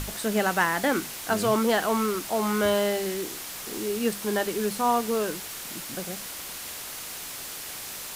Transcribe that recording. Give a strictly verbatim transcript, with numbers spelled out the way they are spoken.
också hela världen. Alltså mm. om, om, om just när det U S A går... Okay.